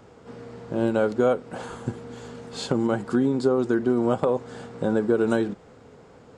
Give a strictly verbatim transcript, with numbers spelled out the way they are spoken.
And I've got some of my green zoes, they're doing well, and they've got a nice